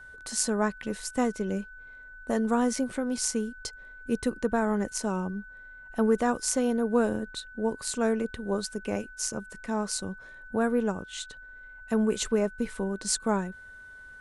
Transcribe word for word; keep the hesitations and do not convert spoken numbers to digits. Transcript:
to Sir Ratcliffe steadily. Then, rising from his seat, he took the baronet's arm, and without saying a word walked slowly towards the gates of the castle where he lodged, and which we have before described.